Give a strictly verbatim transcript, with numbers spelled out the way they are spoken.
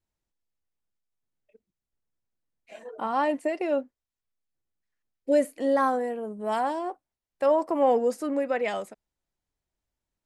Ah, ¿en serio? Pues la verdad, tengo como gustos muy variados.